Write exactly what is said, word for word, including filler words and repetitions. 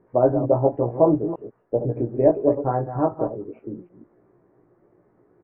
weil sie überhaupt auch von sich ist. Das mittels Werturteilen Tatsachen geschrieben.